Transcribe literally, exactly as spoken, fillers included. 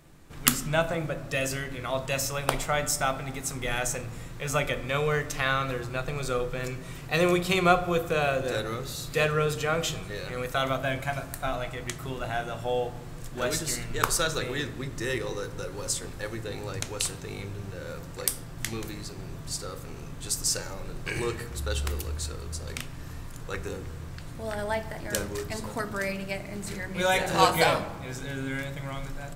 Just nothing but desert and all desolate. We tried stopping to get some gas, and it was like a nowhere town. There was nothing was open. And then we came up with uh, the Dead Rose. Dead Rose Junction. Yeah. And we thought about that and kind of thought like it'd be cool to have the whole yeah, western. We just, yeah. Besides, like we we dig all that that western, everything like western themed and uh, like movies and stuff, and just the sound and the look, especially the look. So it's like like the. Well, I like that you're incorporating it into your music. We like to look good. Is, is there anything wrong with that?